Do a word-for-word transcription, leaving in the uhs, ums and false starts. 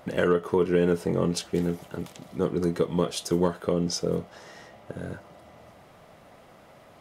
error code or anything on screen. I've, I've not really got much to work on, so uh,